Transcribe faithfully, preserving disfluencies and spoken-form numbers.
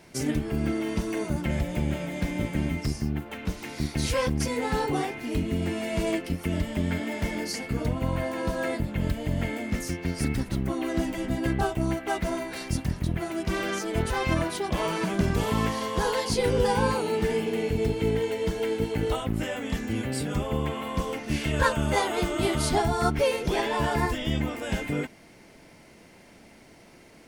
Trapped in our white picket fence, like ornaments. So comfortable we're living in a bubble, bubble. So comfortable we can't see the trouble, trouble. Aren't you lonely? Up there in Utopia. Up there in Utopia.